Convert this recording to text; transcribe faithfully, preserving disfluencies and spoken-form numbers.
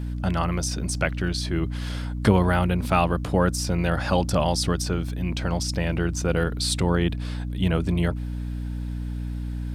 anonymous inspectors who go around and file reports, and they're held to all sorts of internal standards that are storied. You know, the New York